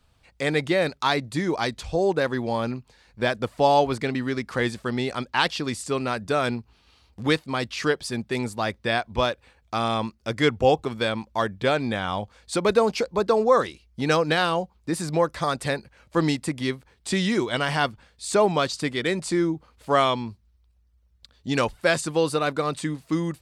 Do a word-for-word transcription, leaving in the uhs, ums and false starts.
And again, I do. I told everyone that the fall was going to be really crazy for me. I'm actually still not done with my trips and things like that, but um, a good bulk of them are done now. So, but don't, tr- but don't worry. You know, now this is more content for me to give to you, and I have so much to get into, from, you know, festivals that I've gone to, food